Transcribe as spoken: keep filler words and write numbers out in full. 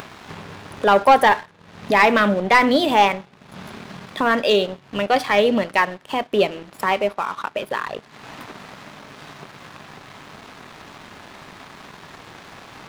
เราก็จะย้ายมาหมุนด้านนี้แทนเท่านั้นเองมันก็ใช้เหมือนกันแค่เปลี่ยนซ้ายไปขวาขวาไปซ้าย